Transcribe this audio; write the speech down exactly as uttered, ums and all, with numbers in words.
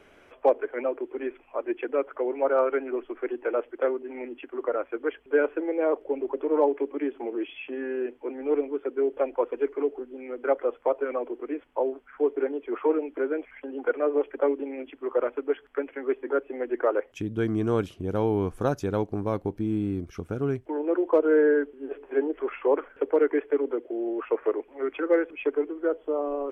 Poate că în autoturism a decedat ca urmare a rănilor suferite la spitalul din municipiul Carasebeș. De asemenea, conducătorul autoturismului și un minor în vârstă de opt ani, pasager pe locul din dreapta spate în autoturism, au fost răniți ușor, în prezent fiind internați la spitalul din municipiul Carasebeș pentru investigații medicale. Cei doi minori erau frați, erau cumva copii șoferului? Minorul care este rănit ușor, se pare că este rudă cu șoferul. Cel care și-a pierdut viața